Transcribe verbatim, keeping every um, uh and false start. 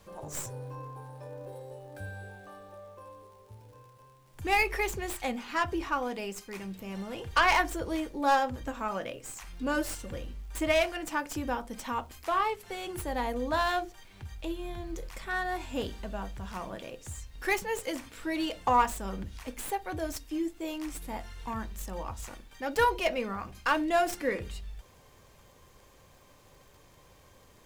Pulse. Merry Christmas and happy holidays, Freedom Family. I absolutely love the holidays, mostly. Today I'm going to talk to you about the top five things that I love and kind of hate about the holidays. Christmas is pretty awesome, except for those few things that aren't so awesome. Now don't get me wrong, I'm no Scrooge.